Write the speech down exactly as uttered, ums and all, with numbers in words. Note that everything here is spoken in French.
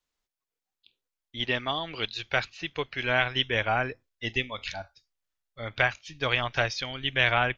Il est membre du Parti populaire libéral et démocrate, un parti d'orientation libérale